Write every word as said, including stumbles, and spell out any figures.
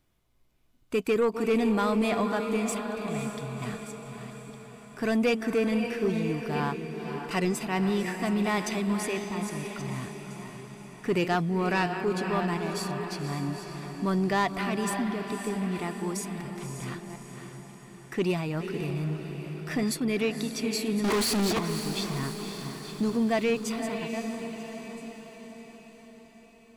때때로 그대는 마음에 억압된 상태를 느낀다. 그런데 그대는 그 이유가 다른 사람이 흑암이나 잘못에 빠져 있거나 그대가 무어라 꼬집어 말할 수 없지만 뭔가 탈이 생겼기 때문이라고 생각한다. 그리하여 그대는 큰 손해를 끼칠 수 있는 곳은 어느 곳이나 누군가를 찾아간다.